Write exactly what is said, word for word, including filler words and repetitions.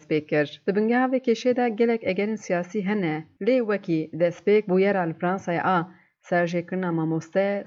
pêkir. Di bingehevê kêşê de gelek egerên siyasî hene, lê wekî destpêk bûyera li Fransayê a serjêkirina mamoste